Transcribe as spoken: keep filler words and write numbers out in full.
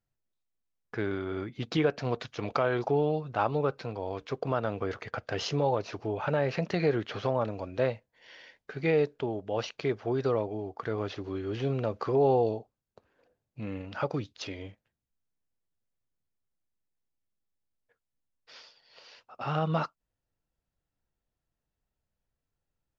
그 이끼 같은 것도 좀 깔고 나무 같은 거 조그만한 거 이렇게 갖다 심어가지고 하나의 생태계를 조성하는 건데 그게 또 멋있게 보이더라고. 그래가지고 요즘 나 그거 음, 하고 있지. 아, 막